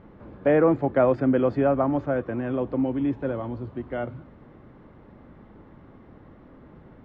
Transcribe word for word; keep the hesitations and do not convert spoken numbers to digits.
pero enfocados en velocidad. Vamos a detener al automovilista y le vamos a explicar